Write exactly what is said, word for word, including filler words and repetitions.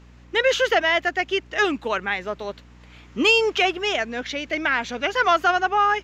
Nem is üzemeltetek itt önkormányzatot. Nincs egy mérnökség, itt egy másod. Ez nem azzal van a baj,